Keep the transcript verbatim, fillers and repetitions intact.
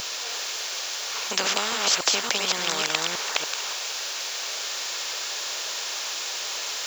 два в степени ноль.